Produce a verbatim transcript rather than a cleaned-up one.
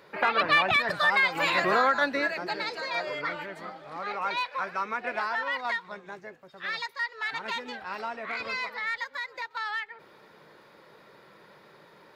రారు